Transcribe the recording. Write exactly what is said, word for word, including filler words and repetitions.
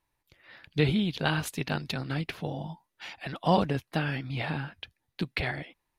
The heat lasted until nightfall, and all the time he had to carry.